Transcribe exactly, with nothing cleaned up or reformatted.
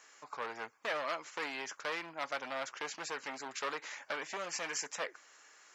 Oh, Colin, yeah, all right, three years clean. I've had a nice Christmas. Everything's all jolly. Um, if you want to send us a text